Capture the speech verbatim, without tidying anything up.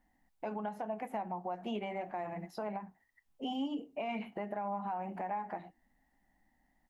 en una zona que se llama Guatire, de acá de Venezuela, y este, trabajaba en Caracas.